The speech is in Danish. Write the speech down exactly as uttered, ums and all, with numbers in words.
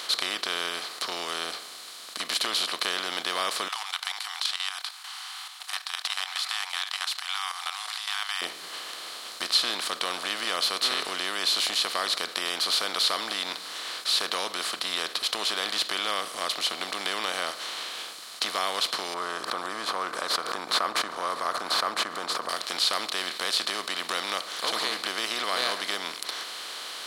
skete øh, på, øh, i bestyrelseslokalet, men det var jo for lånte penge, kan man sige, at, at de her investeringer af alle de her spillere, og når nu lige er ved, ved tiden for Don Revie og så til mm. O'Leary, så synes jeg faktisk, at det er interessant at sammenligne setup'et, fordi at stort set alle de spillere, Rasmus, dem du nævner her, de var også på øh, Don Rivies hold, altså den samme type højre back, den samme type venstre back, den samme David Batty, det var Billy Bremner, okay. Så kunne vi blive ved hele vejen ja. op igennem.